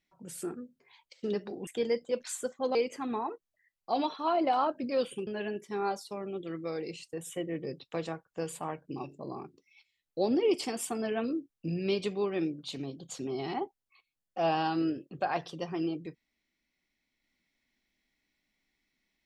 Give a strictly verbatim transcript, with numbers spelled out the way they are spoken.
Haklısın. Şimdi bu iskelet yapısı falan e, tamam. Ama hala biliyorsun bunların temel sorunudur böyle işte selülit, bacakta sarkma falan. Onlar için sanırım mecburum cime gitmeye. Eee, belki de hani bir